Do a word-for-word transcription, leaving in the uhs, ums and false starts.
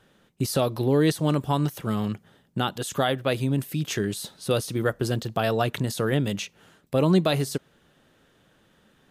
He saw a glorious one upon the throne, not described by human features, so as to be represented by a likeness or image, but only by his